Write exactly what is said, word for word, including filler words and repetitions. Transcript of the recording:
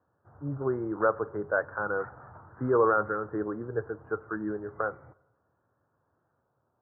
easily replicate that kind of feel around your own table, even if it's just for you and your friends.